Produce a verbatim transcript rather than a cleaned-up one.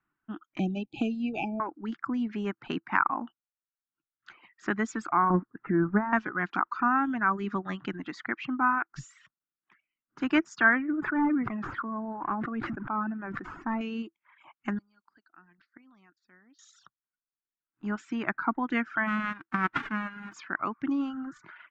and they pay you out weekly via PayPal. So this is all through Rev at rev dot com, and I'll leave a link in the description box. To get started with Rev, you're going to scroll all the way to the bottom of the site, and then you'll click on Freelancers. You'll see a couple different options for openings.